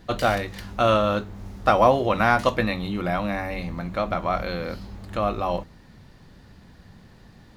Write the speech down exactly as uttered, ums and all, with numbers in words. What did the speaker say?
เข้าใจ เอ่อ แต่ว่าหัวหน้าก็เป็นอย่างงี้อยู่แล้วไง มันก็แบบว่า เออ ก็เรา